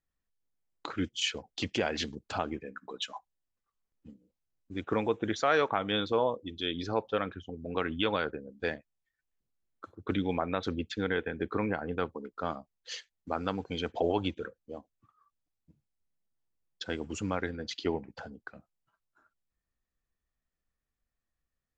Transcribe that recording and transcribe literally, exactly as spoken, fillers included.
그렇죠. 깊게 알지 못하게 되는 거죠. 음. 근데 그런 것들이 쌓여가면서 이제 이 사업자랑 계속 뭔가를 이어가야 되는데, 그- 그리고 만나서 미팅을 해야 되는데 그런 게 아니다 보니까 만나면 굉장히 버벅이더라고요. 자기가 무슨 말을 했는지 기억을 못 하니까.